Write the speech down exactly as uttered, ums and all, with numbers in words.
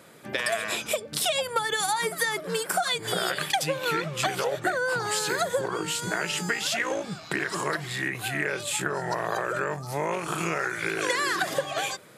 کی ما رو آزاد میکنی؟ وقتی که جناب کوسه گرسنش بشه و بخواد یکی از شما رو بخوره. نه